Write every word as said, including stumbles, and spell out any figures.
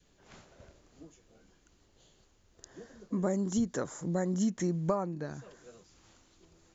бандитов бандиты банда